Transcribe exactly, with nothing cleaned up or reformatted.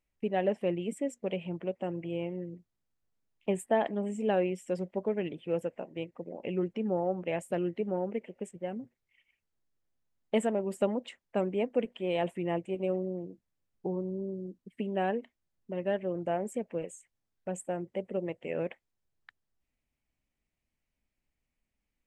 finales felices, por ejemplo, también esta, no sé si la has visto, es un poco religiosa también, como El último hombre, hasta el último hombre creo que se llama. Esa me gusta mucho también porque al final tiene un, un final, valga la redundancia, pues bastante prometedor.